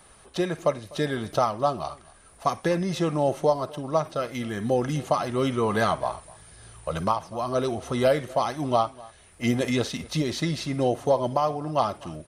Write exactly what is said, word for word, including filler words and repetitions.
tele fa tele le taulanga fa penisi no fuanga tulata i le moli fa i loilo le ava o le mafuanga le o fai ai le fa unga ina ia si tia i seisi no fuanga maulunga atu